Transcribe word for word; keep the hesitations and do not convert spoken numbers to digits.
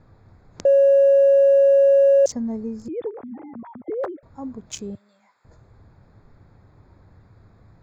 Персонализированное обучение.